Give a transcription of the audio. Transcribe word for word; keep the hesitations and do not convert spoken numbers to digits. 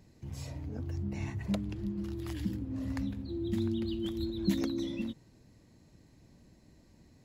Look at that. Look at